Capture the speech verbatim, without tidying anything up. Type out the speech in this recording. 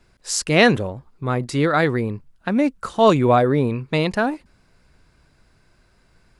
Scandal? My dear Irene. I may call you Irene, mayn't I?